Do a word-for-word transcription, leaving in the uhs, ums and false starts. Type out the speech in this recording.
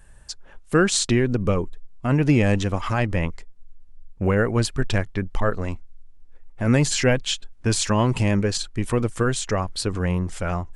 First steered the boat under the edge of a high bank, where it was protected partly, and they stretched the strong canvas before the first drops of rain fell.